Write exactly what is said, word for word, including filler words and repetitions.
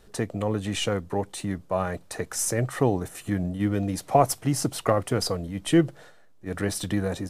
Technology Show brought to you by Tech Central. If you're new in these parts, please subscribe to us on YouTube. The address to do that is